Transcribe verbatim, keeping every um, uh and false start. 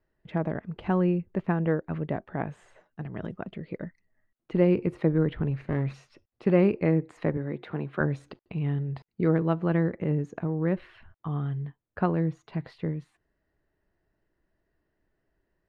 each other. I'm Kelly, the founder of Odette Press, and I'm really glad you're here. Today it's February twenty-first. Today it's February twenty-first, and your love letter is a riff on colors, textures.